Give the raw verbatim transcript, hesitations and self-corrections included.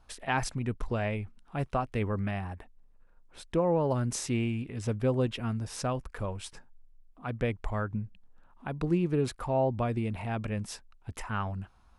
asked me to play, I thought they were mad. Storwell-on-Sea is a village on the south coast. I beg pardon. I believe it is called by the inhabitants a town.